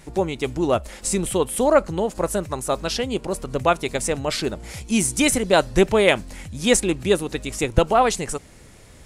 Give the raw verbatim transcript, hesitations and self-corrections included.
Вы помните, было семьсот сорок, но в процентном соотношении просто добавьте ко всем машинам. И здесь, ребят, ДПМ, если без вот этих всех добавочных...